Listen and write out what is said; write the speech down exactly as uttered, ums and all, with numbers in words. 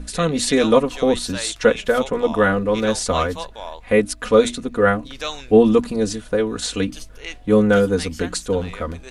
Next time you see a lot of horses stretched out on the ground on their sides, heads close to the ground, all looking as if they were asleep, you'll know there's a big storm coming.